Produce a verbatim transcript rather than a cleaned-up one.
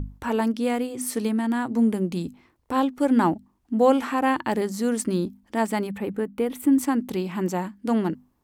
फालांगियारि सुलेमानआ बुंदों दि पालफोरनाव बलहारा आरो जुर्जनि राजानिफ्रायबो देरसिन सान्थ्रि हानजा दंमोन।